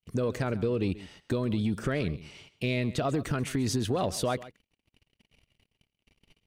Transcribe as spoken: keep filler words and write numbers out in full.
no accountability going to Ukraine and to other countries as well. So I